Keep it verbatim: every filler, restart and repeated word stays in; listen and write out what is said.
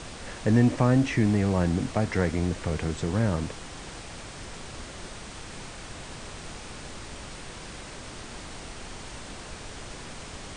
and then fine-tune the alignment by dragging the photos around.